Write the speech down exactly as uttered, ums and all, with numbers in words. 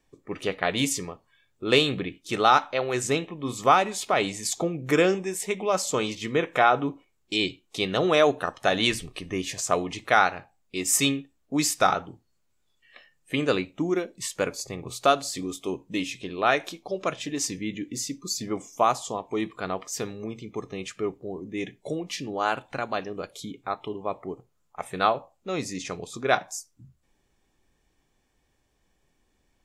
porque é caríssima, lembre que lá é um exemplo dos vários países com grandes regulações de mercado e que não é o capitalismo que deixa a saúde cara, e sim o Estado. Fim da leitura, espero que vocês tenham gostado. Se gostou, deixe aquele like, compartilhe esse vídeo e, se possível, faça um apoio para o canal, porque isso é muito importante para eu poder continuar trabalhando aqui a todo vapor. Afinal, não existe almoço grátis.